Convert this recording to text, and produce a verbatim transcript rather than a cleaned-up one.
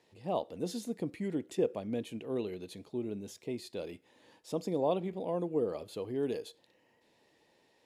help. And this is the computer tip I mentioned earlier that's included in this case study, something a lot of people aren't aware of, so here it is.